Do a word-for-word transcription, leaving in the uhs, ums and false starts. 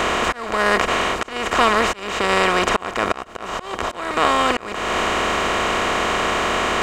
For work, today's conversation, we talk about the hope hormone. We